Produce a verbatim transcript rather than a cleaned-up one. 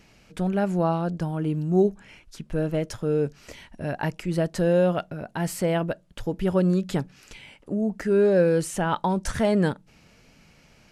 Le ton de la voix, dans les mots qui peuvent être euh, euh, accusateurs, euh, acerbes, trop ironiques, ou que euh, ça entraîne